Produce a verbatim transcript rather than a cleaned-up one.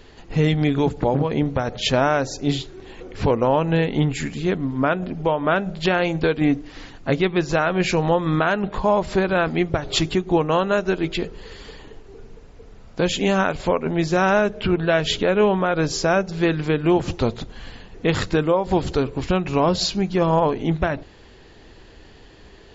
هی میگفت بابا این بچه است، این فلانه، اینجوریه، من با من جنگ دارید، اگه به زعم شما من کافرم، این بچه که گناه نداره که. داشت این حرفا رو میزد، تو لشکر عمر صد ولوله افتاد، اختلاف افتاد، گفتن راست میگه ها این بچه